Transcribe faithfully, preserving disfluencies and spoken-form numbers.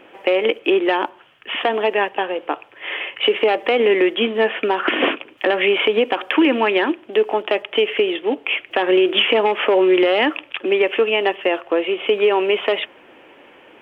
appelle et là, ça ne réapparaît pas. J'ai fait appel le dix-neuf mars. Alors j'ai essayé par tous les moyens de contacter Facebook, par les différents formulaires, mais il n'y a plus rien à faire, quoi. J'ai essayé en message